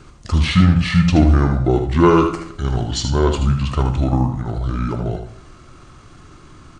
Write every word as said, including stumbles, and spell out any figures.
Because she, she told him about Jack and all this and that, so he just kind of told her, you know, hey, I'm gonna,